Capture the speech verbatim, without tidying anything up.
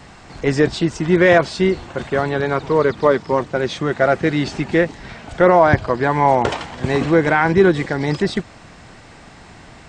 esercizi diversi, perché ogni allenatore poi porta le sue caratteristiche, però ecco, abbiamo nei due grandi logicamente si